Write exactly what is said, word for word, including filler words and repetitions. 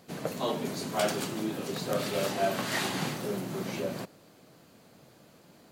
I don't think it's surprising if we start to have during the first shift.